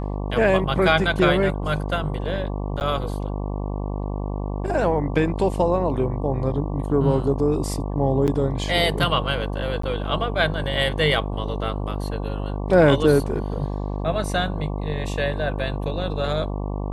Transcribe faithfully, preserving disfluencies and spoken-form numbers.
Ya Ya ma- en makarna pratik yemek. kaynatmaktan bile daha hızlı. Yani ama bento falan alıyorum. Onların Hmm. mikrodalgada ısıtma olayı da aynı şey E oluyor. tamam, evet evet öyle. Ama ben hani evde yapmalıdan bahsediyorum. Hani Evet, evet, alırsın. evet. Ama sen mik- e, şeyler, bentolar daha